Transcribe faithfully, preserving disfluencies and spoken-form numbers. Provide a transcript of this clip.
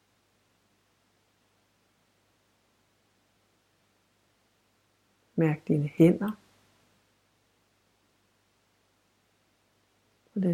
Mærk dine hænder.